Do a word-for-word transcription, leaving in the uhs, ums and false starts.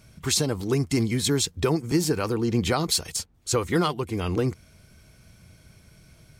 percent of LinkedIn users don't visit other leading job sites. So if you're not looking on LinkedIn...